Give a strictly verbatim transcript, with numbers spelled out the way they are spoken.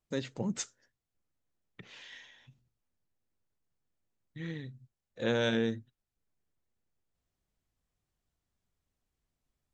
Sete pontos. É,